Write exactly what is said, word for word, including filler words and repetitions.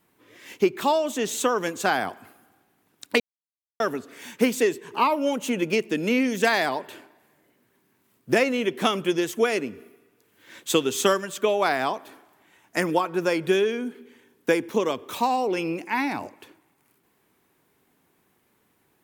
He calls his servants out. He, servants, he says, I want you to get the news out. They need to come to this wedding. So the servants go out, and what do they do? They put a calling out.